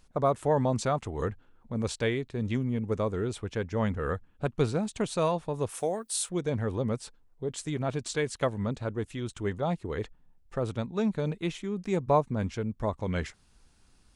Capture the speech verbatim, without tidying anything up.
About four months afterward, when the state, in union with others which had joined her, had possessed herself of the forts within her limits, which the United States government had refused to evacuate, President Lincoln issued the above-mentioned proclamation.